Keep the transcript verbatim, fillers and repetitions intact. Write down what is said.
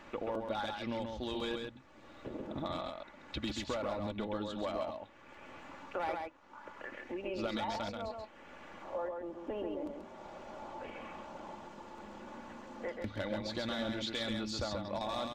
or vaginal fluid uh, to be spread on the door as well. Like, we need Does that make sense? Or cleaning. Okay, once again, I understand this sounds odd.